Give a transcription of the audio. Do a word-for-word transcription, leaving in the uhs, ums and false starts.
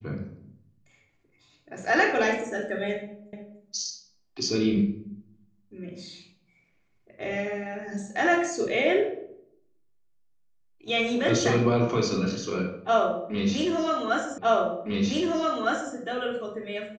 فاهم. اسالك ولا عايز تسال كمان؟ تسأليني. ماشي. أه هسالك سؤال يعني ده يبان السؤال سهل. بقى الفيصل، آخر سؤال. اه مين ماشي. هو مؤسس اه مين ماشي. هو مؤسس الدولة الفاطمية